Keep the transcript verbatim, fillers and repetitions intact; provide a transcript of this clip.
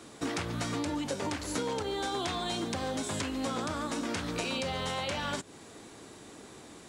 Muita kutsuja loin tanssimaan. Yeah, yeah.